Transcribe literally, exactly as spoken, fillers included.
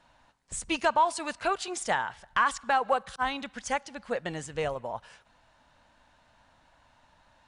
Speak up also with coaching staff. Ask about what kind of protective equipment is available.